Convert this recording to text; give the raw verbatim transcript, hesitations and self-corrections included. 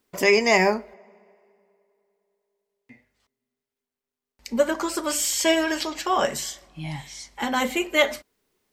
So you know. But of course there was so little choice. Yes. And I think that's